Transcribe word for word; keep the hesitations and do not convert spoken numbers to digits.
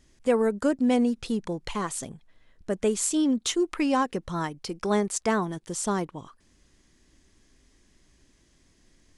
There were a good many people passing, but they seemed too preoccupied to glance down at the sidewalk.